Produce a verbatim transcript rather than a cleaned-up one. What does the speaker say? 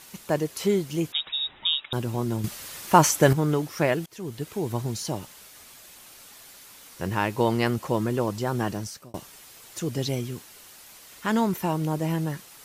berättade tydligt honom, fastän hon nog själv trodde på vad hon sa. Den här gången kommer lodjan när den ska, trodde Reijo. Han omfamnade henne